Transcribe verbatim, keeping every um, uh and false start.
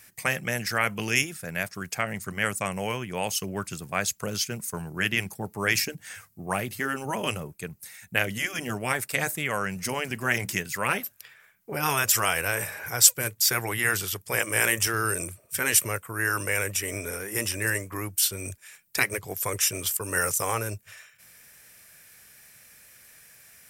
plant manager, I believe, and after retiring from Marathon Oil, you also worked as a vice president for Meridian Corporation right here in Roanoke. And now you and your wife, Kathy, are enjoying the grandkids, right? Well, that's right. I, I spent several years as a plant manager and finished my career managing uh, engineering groups and technical functions for Marathon. And